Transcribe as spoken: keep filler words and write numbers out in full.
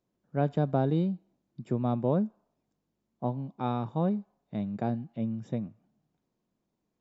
Rajabali Jumabhoy, Ong Ah Hoi and Gan Eng Seng.